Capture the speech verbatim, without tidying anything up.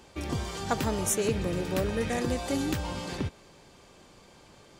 अब हम इसे एक बड़े बॉल में डाल लेते हैं।